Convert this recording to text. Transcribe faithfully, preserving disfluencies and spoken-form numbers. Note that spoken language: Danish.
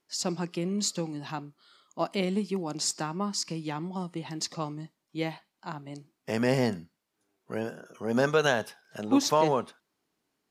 som har gennemstunget ham, og alle jordens stammer skal jamre ved hans komme. Ja, amen. Amen. Remember that and look forward.